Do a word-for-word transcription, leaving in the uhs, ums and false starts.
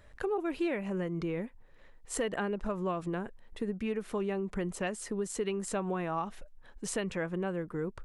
"Come over here, Helene dear," said Anna Pavlovna to the beautiful young princess who was sitting some way off, the centre of another group.